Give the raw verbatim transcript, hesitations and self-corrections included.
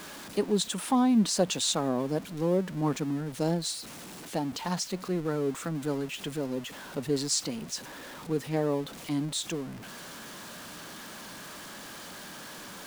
It was to find such a sorrow that Lord Mortimer thus fantastically rode from village to village of his estates, with herald and steward.